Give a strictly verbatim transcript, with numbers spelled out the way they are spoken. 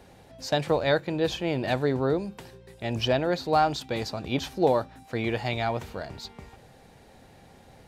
central air conditioning in every room, and generous lounge space on each floor for you to hang out with friends.